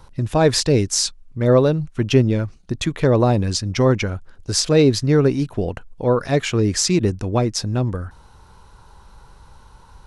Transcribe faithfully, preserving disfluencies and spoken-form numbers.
In five states, Maryland, Virginia, the two Carolinas, and Georgia, the slaves nearly equaled, or actually exceeded, the whites in number.